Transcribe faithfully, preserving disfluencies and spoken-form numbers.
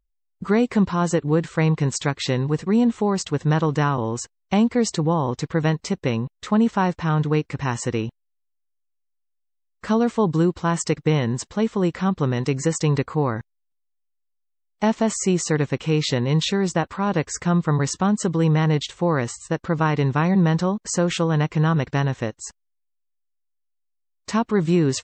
Gray composite wood frame construction with reinforced with metal dowels. Anchors to wall to prevent tipping, twenty-five pound weight capacity. Colorful blue plastic bins playfully complement existing decor. F S C certification ensures that products come from responsibly managed forests that provide environmental, social and economic benefits. Top reviews